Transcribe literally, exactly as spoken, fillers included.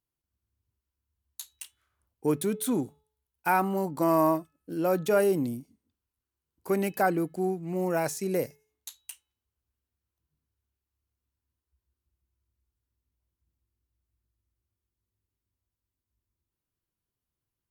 Òtútù á mú gan-an lọ́jọ́ èní, kóníkálukú múra sílẹ̀.